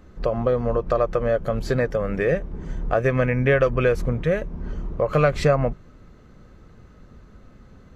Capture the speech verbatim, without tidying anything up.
తొంభై మూడు తలతమయ కంపెనీ అయితే ఉంది. అదే మన ఇండియా డబ్బులు వేసుకుంటే ఒక లక్ష